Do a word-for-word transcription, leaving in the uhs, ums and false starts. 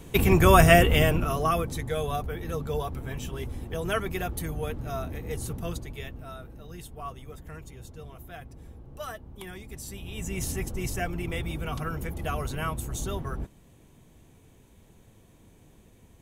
It can go ahead and allow it to go up. It'll go up eventually. It'll never get up to what uh, it's supposed to get, uh, at least while the U S currency is still in effect. But, you know, you could see easy sixty, seventy, maybe even one hundred fifty dollars an ounce for silver.